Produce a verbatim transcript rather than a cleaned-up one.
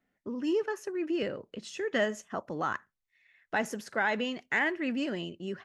leave us a review. It sure does help a lot. By subscribing and reviewing, you